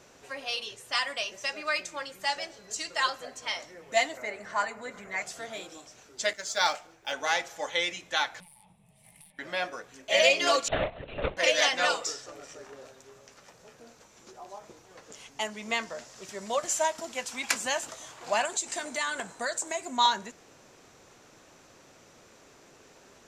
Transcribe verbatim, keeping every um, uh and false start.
For Haiti, Saturday, February twenty-seventh, two thousand ten. Benefiting Hollywood Unites for Haiti. Check us out at ride for haiti dot com. Remember, it ain't no pay that note. And remember, if your motorcycle gets repossessed, why don't you come down to Bert's Mega Mall?